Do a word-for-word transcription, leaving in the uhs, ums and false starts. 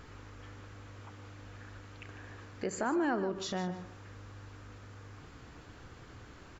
Ты самая лучшая.